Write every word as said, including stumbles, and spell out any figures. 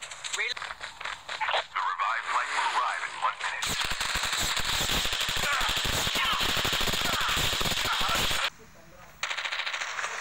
Re the revived flight will arrive in one minute.